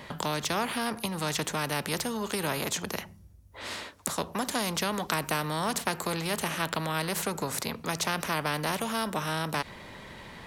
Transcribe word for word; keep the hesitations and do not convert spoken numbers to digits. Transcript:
قاجار هم این واژه تو ادبیات حقوقی رایج بوده. خب ما تا اینجا مقدمات و کلیات حق مؤلف رو گفتیم و چند پرونده رو هم با هم بر...